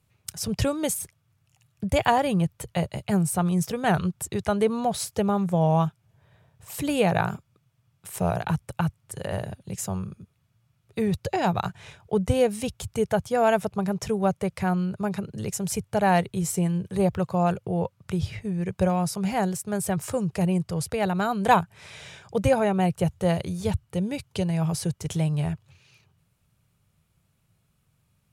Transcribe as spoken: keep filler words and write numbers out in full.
som trummis, det är inget eh, ensam instrument, utan det måste man vara flera för att, att eh, liksom utöva. Och det är viktigt att göra, för att man kan tro att det kan, man kan liksom sitta där i sin replokal och bli hur bra som helst, men sen funkar det inte att spela med andra. Och det har jag märkt jätte, jättemycket när jag har suttit länge